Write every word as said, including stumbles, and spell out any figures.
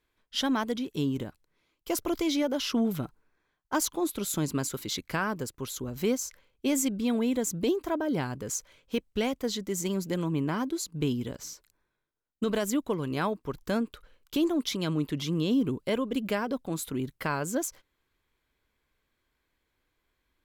chamada de eira, que as protegia da chuva. As construções mais sofisticadas, por sua vez, exibiam eiras bem trabalhadas, repletas de desenhos denominados beiras. No Brasil colonial, portanto, quem não tinha muito dinheiro era obrigado a construir casas